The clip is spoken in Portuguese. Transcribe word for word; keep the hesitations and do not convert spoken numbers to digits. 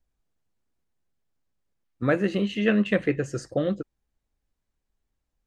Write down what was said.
Mas a gente já não tinha feito essas contas.